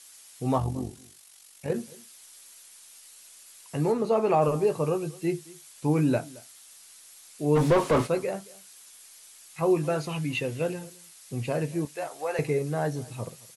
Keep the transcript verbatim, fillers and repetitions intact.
ومهجور. حلو. المهم صاحب العربيه قررت ايه تقول لا وتبطل فجاه. حاول بقى صاحبي يشغلها ومش عارف ايه وبتاع ولا كانها عايزه تتحرك.